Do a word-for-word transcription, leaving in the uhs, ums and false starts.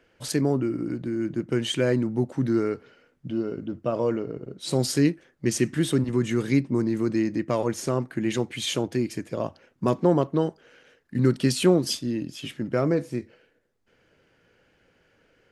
forcément de, de, de punchline ou beaucoup de, de, de paroles euh, sensées, mais c'est plus au niveau du rythme, au niveau des, des paroles simples, que les gens puissent chanter, et cetera. Maintenant, maintenant, une autre question, si, si je puis me permettre, c'est